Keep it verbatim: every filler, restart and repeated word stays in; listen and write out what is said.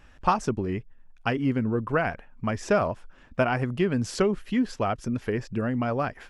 Possibly, I even regret, myself, that I have given so few slaps in the face during my life.